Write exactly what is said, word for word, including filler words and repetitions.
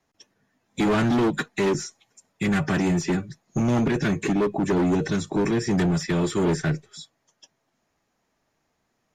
Ivan Locke es, en apariencia, un hombre tranquilo cuya vida transcurre sin demasiados sobresaltos.